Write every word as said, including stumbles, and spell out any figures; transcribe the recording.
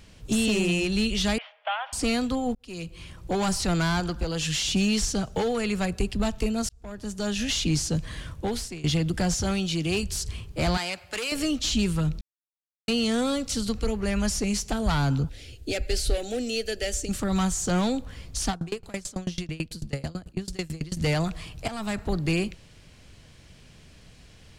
e Sim. ele já está sendo o quê? Ou acionado pela justiça, ou ele vai ter que bater nas portas da justiça. Ou seja, a educação em direitos, ela é preventiva, bem antes do problema ser instalado. E a pessoa munida dessa informação, saber quais são os direitos dela e os deveres dela, ela vai poder